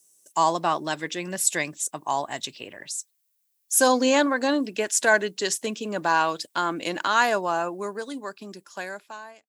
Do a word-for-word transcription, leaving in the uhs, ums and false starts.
all about leveraging the strengths of all educators. So, Leanne, we're going to get started just thinking about, um, in Iowa, we're really working to clarify